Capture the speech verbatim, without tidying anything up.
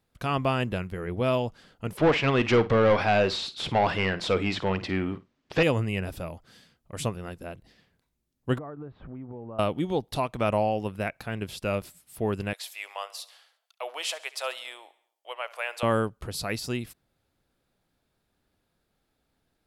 combine, done very well. Unfortunately, Joe Burrow has small hands, so he's going to fail in the N F L or something like that. Regardless, we will uh, we will talk about all of that kind of stuff for the next few months. I wish I could tell you what my plans are precisely.